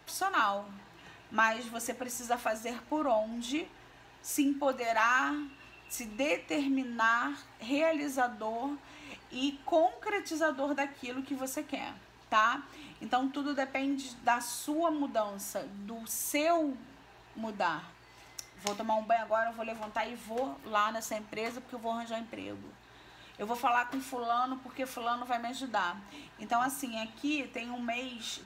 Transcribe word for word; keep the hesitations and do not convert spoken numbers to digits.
opcional, mas você precisa fazer por onde, se empoderar, se determinar realizador e concretizador daquilo que você quer, tá? Então tudo depende da sua mudança, do seu mudar. Vou tomar um banho agora, eu vou levantar e vou lá nessa empresa porque eu vou arranjar emprego. Eu vou falar com fulano porque fulano vai me ajudar. Então assim, aqui tem um mês